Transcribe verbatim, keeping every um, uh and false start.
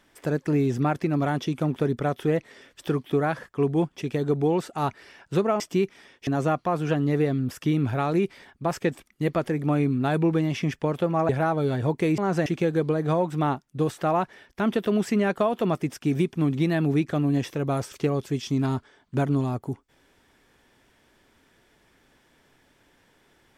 stretli s Martinom Rančíkom, ktorý pracuje v štruktúrach klubu Chicago Bulls a zobral si, že na zápas už ani neviem s kým hrali. Basket nepatrí k mojim najobľúbenejším športom, ale hrávajú aj hokej. Chicago Blackhawks ma dostala. Tam ťa to musí nejako automaticky vypnúť k inému výkonu, než treba v telocvični na Bernoláku.